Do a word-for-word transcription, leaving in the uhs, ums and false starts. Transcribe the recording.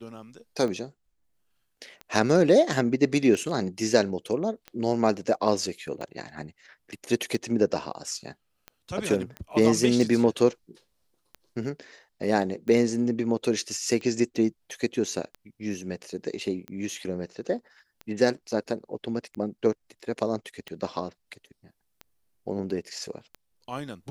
dönemde. Tabii canım. Hem öyle hem bir de biliyorsun hani dizel motorlar normalde de az yakıyorlar yani hani litre tüketimi de daha az yani. Tabii Atıyorum, hani benzinli bir motor hı hı. yani benzinli bir motor işte sekiz litreyi tüketiyorsa yüz metrede şey yüz kilometrede dizel zaten otomatikman dört litre falan tüketiyor, daha az tüketiyor yani. Onun da etkisi var. Aynen.